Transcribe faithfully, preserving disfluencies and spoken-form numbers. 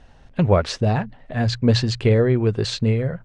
"And what's that?" asked Missus Carey with a sneer.